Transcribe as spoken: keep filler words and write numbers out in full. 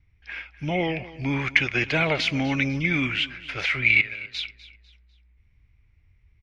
Moll moved to the Dallas Morning News for three years.